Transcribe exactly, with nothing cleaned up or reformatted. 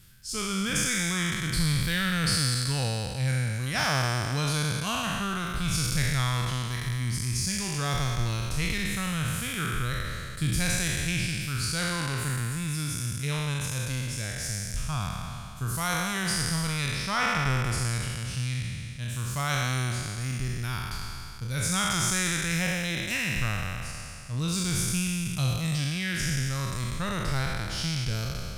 So the missing link between Theranos' goal and reality was an unheard of piece of technology that could use a single drop of blood taken from a finger prick to test a patient for several different diseases and ailments at the exact same time. For five years, the company had tried to build this magic machine, and for five years, they did not. But that's not to say that they hadn't made any progress. Elizabeth's team of engineers had developed a prototype that she dubbed